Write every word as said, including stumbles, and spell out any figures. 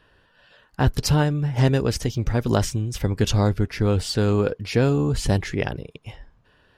At the time, Hammett was taking private lessons from guitar virtuoso Joe Satriani.